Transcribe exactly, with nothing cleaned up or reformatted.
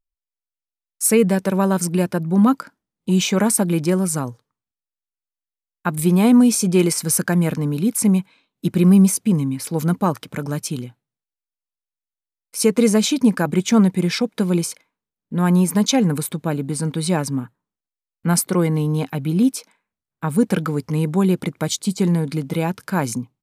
Сейда оторвала взгляд от бумаг и еще раз оглядела зал. Обвиняемые сидели с высокомерными лицами и прямыми спинами, словно палки проглотили. Все три защитника обреченно перешептывались, но они изначально выступали без энтузиазма, настроенные не обелить, а выторговать наиболее предпочтительную для дриад казнь,